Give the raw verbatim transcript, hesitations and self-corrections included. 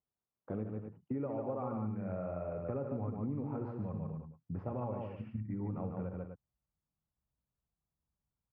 كانت التشكيله عباره عن ثلاث مهاجمين وحارس مرمى ب سبعة وعشرين مليون او ثلاثة.